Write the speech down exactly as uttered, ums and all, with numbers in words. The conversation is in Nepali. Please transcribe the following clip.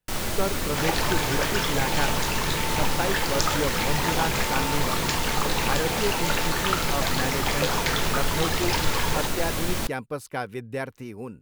उत्तर प्रदेशको मिरपुर इलाकामा सत्ताइस वर्षीय मन्जुनाथ सान्नु भारतीय इन्स्टिच्युट अफ म्यानेजमेन्ट लखनऊको अत्याधुनिक क्याम्पसका विद्यार्थी हुन्।